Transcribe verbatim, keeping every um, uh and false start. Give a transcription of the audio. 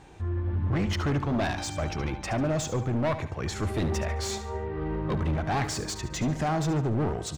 Reach critical mass by joining Temenos Open Marketplace for fintechs, opening up access to two thousand of the world's